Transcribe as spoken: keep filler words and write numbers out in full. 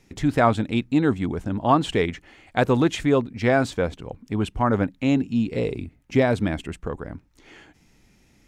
A two thousand eight interview with him on stage at the Litchfield Jazz Festival. It was part of an N E A Jazz Masters program.